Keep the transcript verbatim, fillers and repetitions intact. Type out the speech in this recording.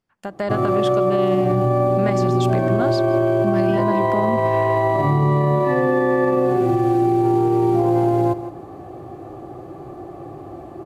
Τα τέρατα βρίσκονται μέσα στο σπίτι μας. Η Μαριλένα λοιπόν